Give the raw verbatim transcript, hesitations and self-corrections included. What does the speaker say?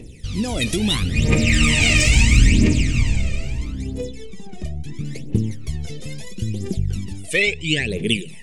No en tu mano. Fe y alegría.